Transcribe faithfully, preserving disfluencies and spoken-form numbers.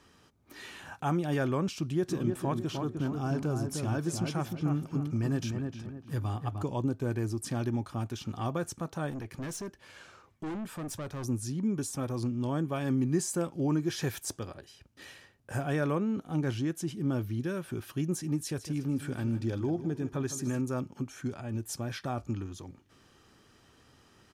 Ami Ayalon studierte im fortgeschrittenen Alter Sozialwissenschaften und Management. Er war Abgeordneter der Sozialdemokratischen Arbeitspartei in der Knesset und von zweitausendsieben bis zweitausendneun war er Minister ohne Geschäftsbereich. Herr Ayalon engagiert sich immer wieder für Friedensinitiativen, für einen Dialog mit den Palästinensern und für eine Zwei-Staaten-Lösung.